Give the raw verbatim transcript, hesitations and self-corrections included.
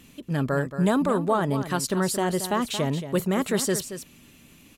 Number, number, number one in customer, customer satisfaction, satisfaction with mattresses